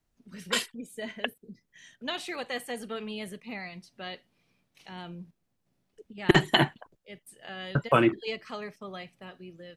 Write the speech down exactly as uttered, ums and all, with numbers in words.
with what he says. I'm not sure what that says about me as a parent, but um, yeah, it's uh, definitely funny. A colorful life that we live.